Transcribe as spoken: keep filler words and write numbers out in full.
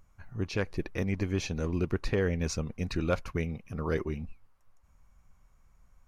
rejected any division of libertarianism into left-wing and right-wing.